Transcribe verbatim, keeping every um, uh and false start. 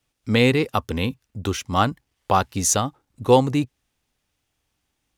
Mere അപ്നെ, Dushman, പാക്കീസ, Gomathi